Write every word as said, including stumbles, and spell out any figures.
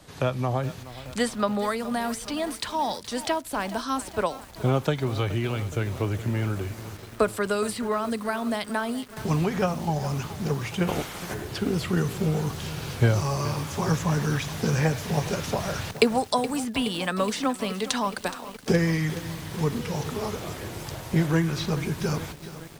that night. This memorial now stands tall just outside the hospital. And I think it was a healing thing for the community. But for those who were on the ground that night, when we got on, there were still two or three or four yeah. uh, firefighters that had fought that fire. It will always be an emotional thing to talk about. They wouldn't talk about it. You bring the subject up,